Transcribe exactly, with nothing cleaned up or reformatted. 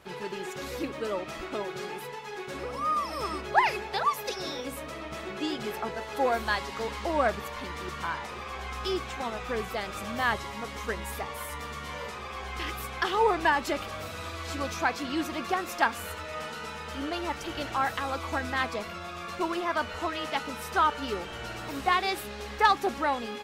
And for these cute little ponies. Ooh, what are those thingies? These are the four magical orbs, Pinkie Pie. Each one represents magic from a princess. That's our magic! She will try to use it against us. You may have taken our Alicorn magic, but we have a pony that can stop you. And that is Delta Brony.